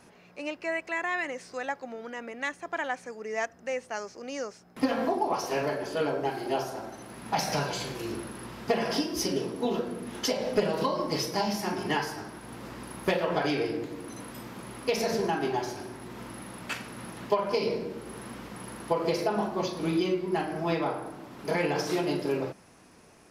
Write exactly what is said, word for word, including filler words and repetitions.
en el que declara a Venezuela como una amenaza para la seguridad de Estados Unidos. Pero ¿cómo va a ser Venezuela una amenaza a Estados Unidos? ¿Pero a quién se le ocurre? O sea, ¿pero dónde está esa amenaza? Petrocaribe, esa es una amenaza. ¿Por qué? Porque estamos construyendo una nueva relación entre los